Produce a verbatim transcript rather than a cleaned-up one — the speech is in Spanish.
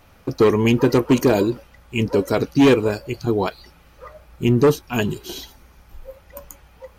tormenta tropical en tocar tierra en Hawái en dos años.